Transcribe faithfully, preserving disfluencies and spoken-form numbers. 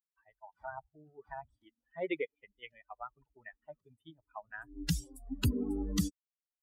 ใครก็กล้าพูดกล้าคิดให้เด็กๆเห็นเองเลยครับว่าคุณครูเนี่ยให้พื้นที่กับเขานะ